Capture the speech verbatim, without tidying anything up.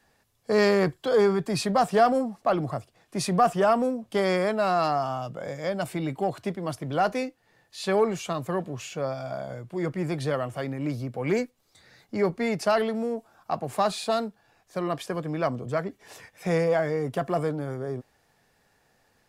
Ε, το, ε, τη συμπάθειά μου, πάλι μου χάθηκε, τη συμπάθειά μου και ένα, ένα φιλικό χτύπημα στην πλάτη σε όλους τους ανθρώπους ε, που οι οποίοι δεν ξέρω αν θα είναι λίγοι ή πολλοί, οι οποίοι, Τσάρλι μου, αποφάσισαν, θέλω να πιστεύω ότι μιλάω με τον Τσάρλι, ε, ε, και απλά δεν... Ε,